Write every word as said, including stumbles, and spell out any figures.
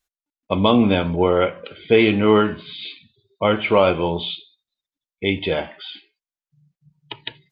Among them were Feyenoord's arch-rivals Ajax.